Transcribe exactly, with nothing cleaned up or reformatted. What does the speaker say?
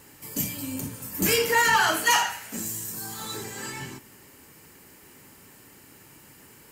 Rico, stop!